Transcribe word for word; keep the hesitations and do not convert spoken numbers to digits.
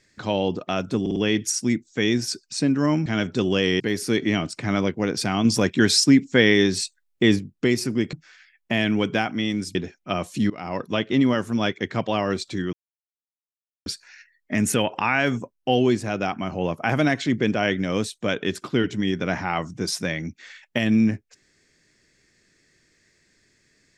called uh, delayed sleep phase syndrome. Kind of delayed, basically, you know, it's kind of like what it sounds like. Your sleep phase is basically, and what that means, a few hours, like anywhere from like a couple hours to. And so I've always had that my whole life. I haven't actually been diagnosed, but it's clear to me that I have this thing. And